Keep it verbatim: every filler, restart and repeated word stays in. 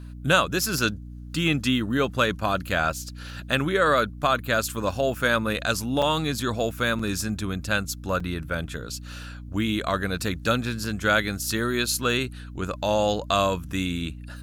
No, this is a D and D Real Play podcast, and we are a podcast for the whole family as long as your whole family is into intense, bloody adventures. We are going to take Dungeons and Dragons seriously with all of the